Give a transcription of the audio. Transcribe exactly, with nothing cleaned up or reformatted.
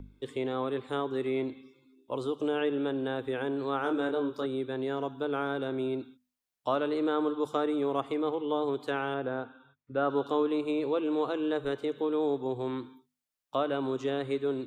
شيخنا وللحاضرين، وارزقنا علما نافعا وعملا طيبا يا رب العالمين. قال الإمام البخاري رحمه الله تعالى: باب قوله والمؤلفة قلوبهم. قال مجاهد: